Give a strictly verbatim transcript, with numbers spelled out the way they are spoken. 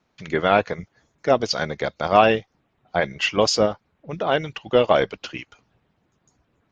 Gewerken gab es eine Gärtnerei, einen Schlosser und einen Druckereibetrieb.